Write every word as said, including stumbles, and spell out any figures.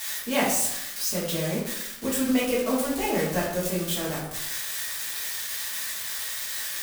Yes, said Jerry, which would make it over there that the thing showed up.